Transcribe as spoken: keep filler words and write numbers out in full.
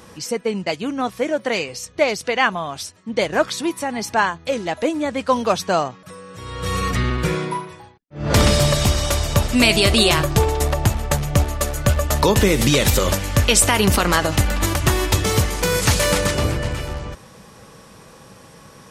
setenta y uno cero tres. Te esperamos. The Rock Suites and Spa en la Peña de Congosto. Mediodía. COPE Bierzo. Estar informado.